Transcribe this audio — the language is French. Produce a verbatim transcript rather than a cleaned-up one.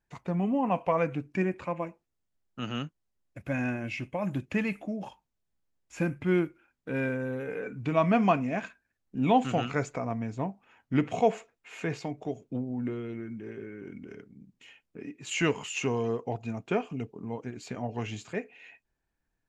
À certains moments, on a parlé de télétravail. Mhm. Eh ben, je parle de télécours. C'est un peu euh, de la même manière. L'enfant Mhm. reste à la maison. Le prof fait son cours ou le, le- le- le- sur, sur ordinateur. Le- le- c'est enregistré.